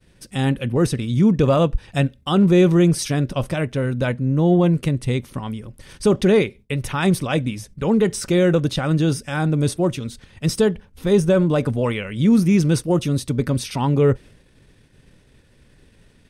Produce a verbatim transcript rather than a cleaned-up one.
and adversity, you develop an unwavering strength of character that no one can take from you. So today, in times like these, don't get scared of the challenges and the misfortunes. Instead, face them like a warrior. Use these misfortunes to become stronger